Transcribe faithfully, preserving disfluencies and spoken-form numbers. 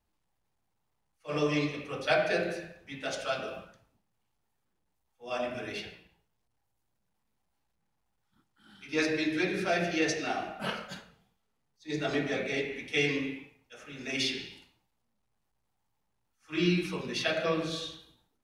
following a protracted bitter struggle for our liberation. It has been twenty-five years now since Namibia became a free nation, free from the shackles